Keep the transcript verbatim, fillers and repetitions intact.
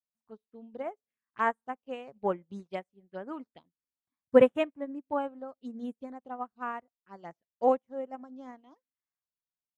costumbres hasta que volví ya siendo adulta. Por ejemplo, en mi pueblo inician a trabajar a las ocho de la mañana